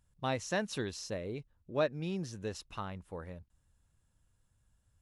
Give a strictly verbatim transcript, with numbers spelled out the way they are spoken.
My sensors say, what means this pine for him?